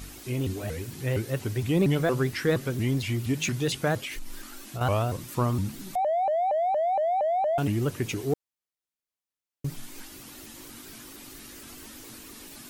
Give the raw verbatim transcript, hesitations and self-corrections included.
Anyway, at the beginning of every trip, it means you get your dispatch uh, from... You look at your order.